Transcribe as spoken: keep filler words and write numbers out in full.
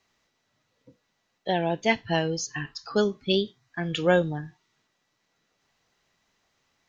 There are depots at Quilpie and Roma.